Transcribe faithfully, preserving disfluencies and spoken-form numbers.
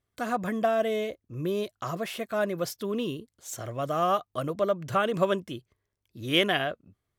तः भण्डारे मे आवश्यकानि वस्तूनि सर्वदा अनुपलब्धानि भवन्ति, येन